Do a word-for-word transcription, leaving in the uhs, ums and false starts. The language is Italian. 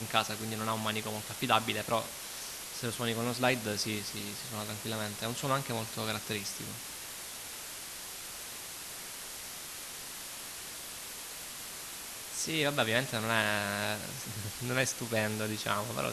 in casa, quindi non ha un manico molto affidabile, però se lo suoni con uno slide si, si, si suona tranquillamente. È un suono anche molto caratteristico. Sì, vabbè, ovviamente non è, non è stupendo, diciamo, però